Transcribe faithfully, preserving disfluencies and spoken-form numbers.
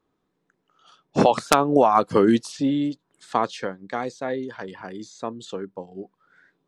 學生話佢知發祥街西係喺深水埗